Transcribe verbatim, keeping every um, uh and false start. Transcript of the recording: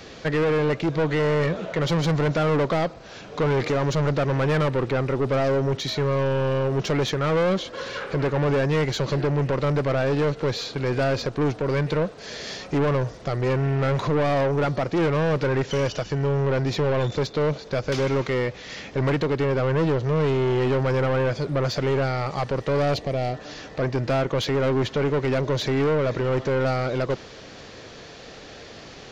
Hay que ver el equipo que, que nos hemos enfrentado en Eurocup, con el que vamos a enfrentarnos mañana, porque han recuperado muchísimo, muchos lesionados, gente como Diagne, que son gente muy importante para ellos, pues les da ese plus por dentro. Y bueno, también han jugado un gran partido, ¿no? Tenerife está haciendo un grandísimo baloncesto, te hace ver lo que el mérito que tienen también ellos, ¿no? Y ellos mañana van a, van a salir a, a por todas para, para intentar conseguir algo histórico que ya han conseguido, la primera victoria en la, en la Copa.